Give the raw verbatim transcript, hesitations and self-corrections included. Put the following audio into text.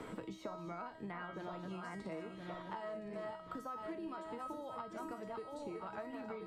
genre now than I used to, because um, I pretty much, before I discovered BookTube, I only really